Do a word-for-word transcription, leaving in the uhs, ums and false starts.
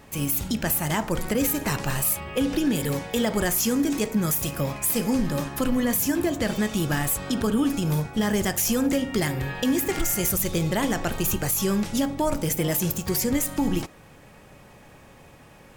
y pasará por tres etapas. El primero, elaboración del diagnóstico. Segundo, formulación de alternativas. Y por último, la redacción del plan. En este proceso se tendrá la participación y aportes de las instituciones públicas.